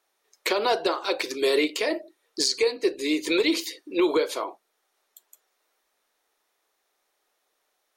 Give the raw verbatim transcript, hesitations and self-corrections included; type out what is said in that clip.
Kanada akked Marikan zgant-d di Temrikt n Ugafa.